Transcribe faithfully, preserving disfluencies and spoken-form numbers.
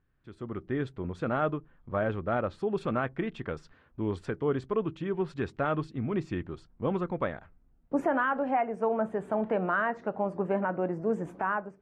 Sobre o texto no Senado, vai ajudar a solucionar críticas dos setores produtivos de estados e municípios. Vamos acompanhar. O Senado realizou uma sessão temática com os governadores dos estados